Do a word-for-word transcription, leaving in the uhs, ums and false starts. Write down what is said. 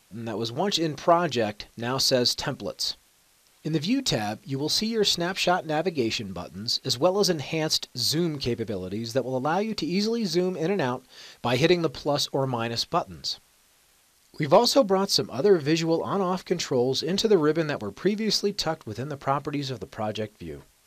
and that was once in Project now says Templates. In the View tab, you will see your snapshot navigation buttons, as well as enhanced zoom capabilities that will allow you to easily zoom in and out by hitting the plus or minus buttons. We've also brought some other visual on-off controls into the ribbon that were previously tucked within the properties of the project view.